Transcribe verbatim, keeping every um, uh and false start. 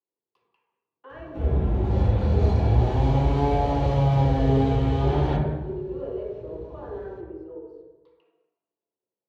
election, come announce the result.